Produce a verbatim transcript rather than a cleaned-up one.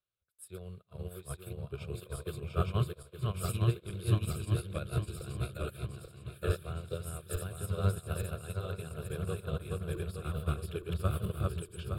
Aktion auf Raketenbeschuss ist gelungen. Ziele im Süden des Südbeilandes angegriffen. Es war danach zweiunddreißig Jahre November von Waffenhaft